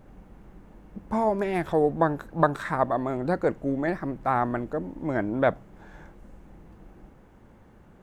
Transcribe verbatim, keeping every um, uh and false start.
พ่อแม่เขาบังบังคับอะมึงถ้าเกิดกูไม่ทำตามมันก็เหมือนแบบ